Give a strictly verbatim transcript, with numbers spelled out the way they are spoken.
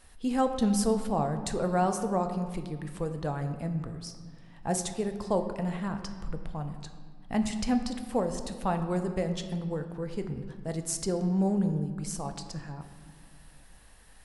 He helped him so far to arouse the rocking figure before the dying embers, as to get a cloak and a hat put upon it, and to tempt it forth to find where the bench and work were hidden that it still moaningly besought to have.